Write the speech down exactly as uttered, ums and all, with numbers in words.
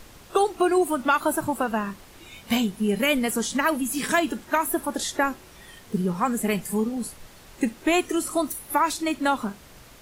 kumpen auf und machen sich auf den Weg. Beide rennen so schnell wie sie können durch die Gassen der Stadt. Der Johannes rennt voraus. Der Petrus kommt fast nicht nach.